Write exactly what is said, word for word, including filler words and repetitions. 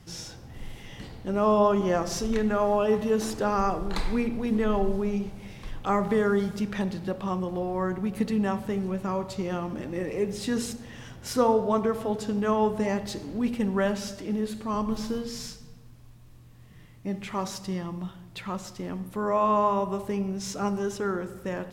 And oh yes, you know, I just, uh, we, we know we are very dependent upon the Lord. We could do nothing without him. And it, it's just so wonderful to know that we can rest in his promises and trust him, trust him for all the things on this earth that